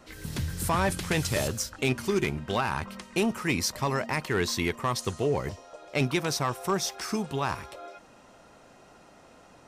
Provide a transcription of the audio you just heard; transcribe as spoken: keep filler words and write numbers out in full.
Five printheads, including black, increase color accuracy across the board and give us our first true black.